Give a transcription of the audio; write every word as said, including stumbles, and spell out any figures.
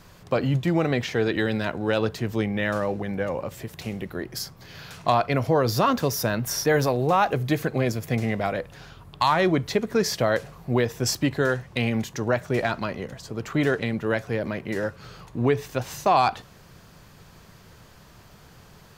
But you do want to make sure that you're in that relatively narrow window of fifteen degrees. Uh, in a horizontal sense, there's a lot of different ways of thinking about it. I would typically start with the speaker aimed directly at my ear, so the tweeter aimed directly at my ear, with the thought